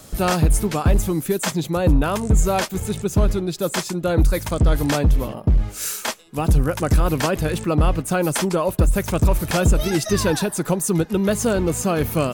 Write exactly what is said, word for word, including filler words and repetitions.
Da hättest du bei eins fünfundvierzig nicht meinen Namen gesagt, wüsste ich bis heute nicht, dass ich in deinem Dreckspart da gemeint war. Warte, rap mal gerade weiter, ich blamabel Zeilen, hast du da auf das Textblatt drauf gekleistert, wie ich dich einschätze, kommst du mit nem Messer in ne Cypher.